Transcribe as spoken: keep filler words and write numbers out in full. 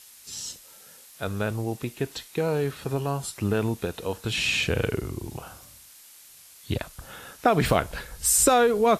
and then we'll be good to go for the last little bit of the show. Yeah, that'll be fine. So, welcome.